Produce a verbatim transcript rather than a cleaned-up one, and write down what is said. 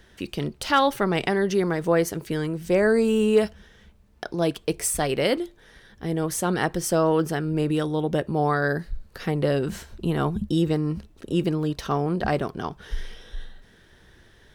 If you can tell from my energy or my voice, I'm feeling very like excited. I know some episodes I'm maybe a little bit more kind of, you know, even, evenly toned. I don't know.